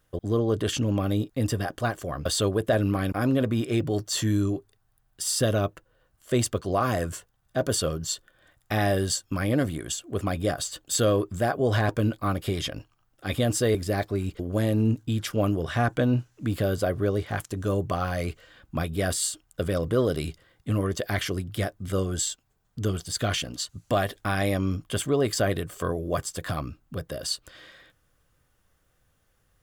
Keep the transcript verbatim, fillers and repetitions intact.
a little additional money into that platform. So with that in mind, I'm going to be able to set up Facebook Live episodes as my interviews with my guests. So that will happen on occasion. I can't say exactly when each one will happen because I really have to go by my guests' availability in order to actually get those those discussions. But I am just really excited for what's to come with this.